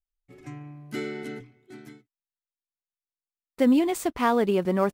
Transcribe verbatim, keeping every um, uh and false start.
The municipality of the North